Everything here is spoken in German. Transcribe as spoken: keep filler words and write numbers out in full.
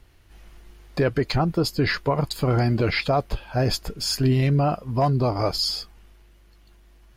Der bekannteste Sportverein der Stadt heißt Sliema Wanderers.